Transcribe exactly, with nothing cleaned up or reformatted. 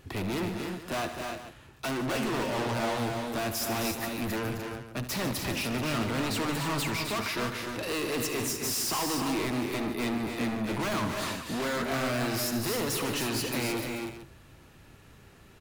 opinion that a regular all-hell that's like either a tent pitched on the ground or any sort of house or structure, it's, it's solidly in, in, in, in the ground. Whereas this, which is a